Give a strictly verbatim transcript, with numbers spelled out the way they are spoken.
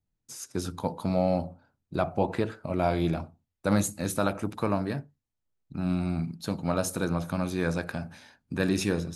Es que es co- como la Póker o la Águila. También es- está la Club Colombia. Mm, son como las tres más conocidas acá. Deliciosas.